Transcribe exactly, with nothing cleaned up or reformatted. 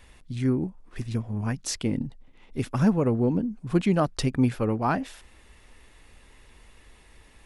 You, with your white skin, if I were a woman, would you not take me for a wife?